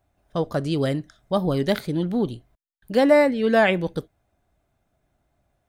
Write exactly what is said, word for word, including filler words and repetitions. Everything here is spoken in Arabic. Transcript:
فوق ديوان وهو يدخن البوري. جلال يلاعب قط